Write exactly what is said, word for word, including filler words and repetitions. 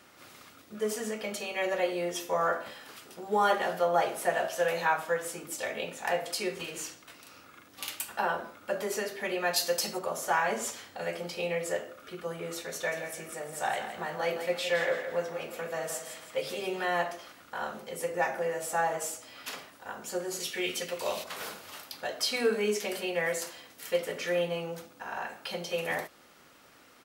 This is a container that I use for one of the light setups that I have for seed startings. I have two of these. Um, but this is pretty much the typical size of the containers that people use for starting seeds inside. My light fixture was made for this. The heating mat um, is exactly the size. Um, so this is pretty typical. But two of these containers fits a draining uh, container.